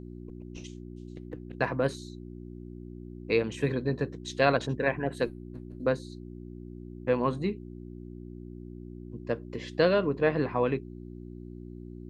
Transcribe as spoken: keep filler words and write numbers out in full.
ترتاح بس. هي مش فكرة ان انت بتشتغل عشان تريح نفسك بس. فاهم قصدي؟ انت بتشتغل وتريح اللي حواليك.